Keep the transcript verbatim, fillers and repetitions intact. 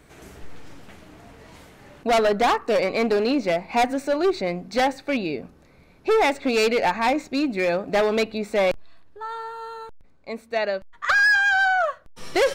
Well, a doctor in Indonesia has a solution just for you. He has created a high-speed drill that will make you say, "La," instead of, "Ah!" This